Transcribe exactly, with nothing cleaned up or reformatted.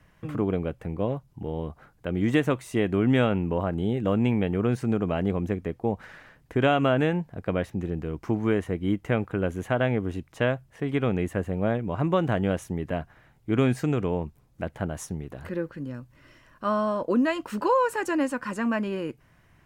음. 프로그램 같은 거, 뭐 그다음에 유재석 씨의 놀면 뭐하니, 런닝맨 이런 순으로 많이 검색됐고 드라마는 아까 말씀드린 대로 부부의 세계, 이태원 클라스, 사랑의 불시착, 슬기로운 의사생활, 뭐 한 번 다녀왔습니다. 이런 순으로 나타났습니다. 그렇군요. 어, 온라인 국어 사전에서 가장 많이